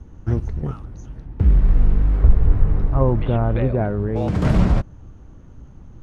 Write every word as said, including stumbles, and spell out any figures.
Okay. Oh god, we got raided.